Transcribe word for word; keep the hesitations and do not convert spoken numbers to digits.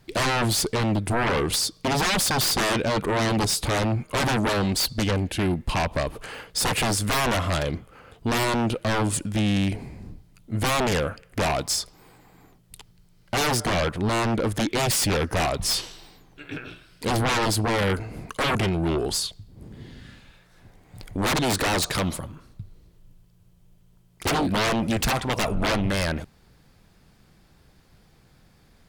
elves and the dwarves. It is also said at around this time other realms began to pop up, such as Vanaheim, land of the Vanir gods, Asgard, land of the Aesir gods, as well as where Odin rules. Where do these gods come from? One, you talked about that one man.